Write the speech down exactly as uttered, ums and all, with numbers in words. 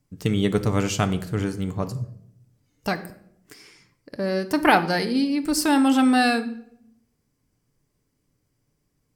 tymi jego towarzyszami, którzy z nim chodzą. Tak. Yy, to prawda. I w sumie możemy